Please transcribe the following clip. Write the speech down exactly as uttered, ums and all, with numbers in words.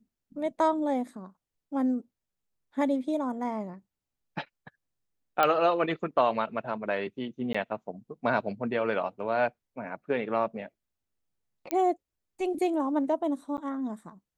ไม่ต้องเลยค่ะมันพอดีพี่ร้อนแรงอ่ะอ่ะแล้วแล้ววันนี้คุณตองมามาทำอะไรที่ที่เนี่ยครับผมมาหาผมคนเดียวเลยเหรอหรือว่ามาหาเพื่อนอีกรอบเนี่ยคือจริงๆแล้วมันก็เป็นข้ออ้างอะค่ะ